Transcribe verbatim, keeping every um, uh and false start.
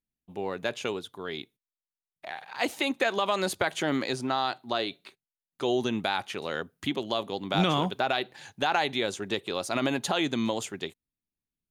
board. That show was great. I think that Love on the Spectrum is not like Golden Bachelor. People love Golden Bachelor, no. but that I that idea is ridiculous. And I'm going to tell you the most ridiculous